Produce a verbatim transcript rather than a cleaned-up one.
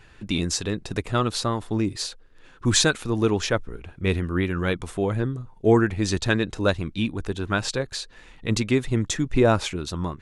the incident to the Count of Saint Felice, who sent for the little shepherd, made him read and write before him, ordered his attendant to let him eat with the domestics, and to give him two piastres a month.